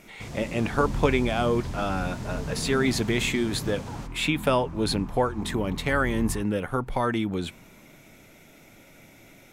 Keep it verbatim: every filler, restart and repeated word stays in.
and, and her putting out uh, a, a series of issues that she felt was important to Ontarians and that her party was